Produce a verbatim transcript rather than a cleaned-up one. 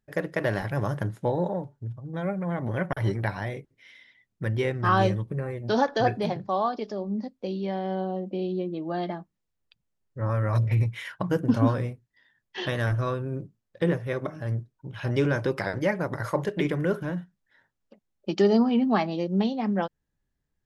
cái cái Đà Lạt nó vẫn thành phố, nó rất nó vẫn rất là hiện đại. Mình về mình về Thôi, một cái nơi tôi thích tôi thích đi thành phố chứ tôi không thích đi ờ, đi về quê đâu. rồi rồi không thích thì thôi, hay là thôi. Ý là theo bạn, hình như là tôi cảm giác là bạn không thích đi trong nước hả? Thì tôi đến đi nước ngoài này mấy năm rồi.